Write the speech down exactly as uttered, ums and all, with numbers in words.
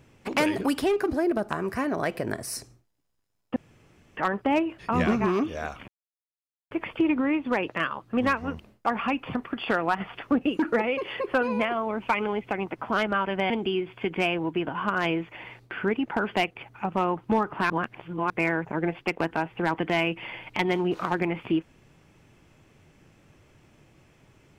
And we can't complain about that. I'm kind of liking this. Aren't they? Oh, yeah. my gosh. Yeah. sixty degrees right now. I mean, that was our high temperature last week, right? So now we're finally starting to climb out of it. seventies today will be the highs. Pretty perfect, although more clouds there are going to stick with us throughout the day. And then we are going to see